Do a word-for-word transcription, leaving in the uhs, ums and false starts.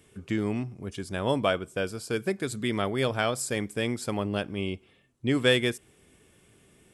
Doom, which is now owned by Bethesda. So I think this would be my wheelhouse. Same thing. Someone let me New Vegas.